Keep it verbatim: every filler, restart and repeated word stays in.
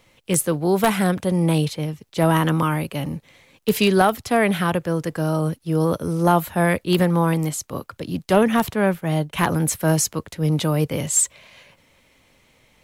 is the Wolverhampton native Joanna Morrigan. If you loved her in How to Build a Girl, you'll love her even more in this book, but you don't have to have read Catelyn's first book to enjoy this.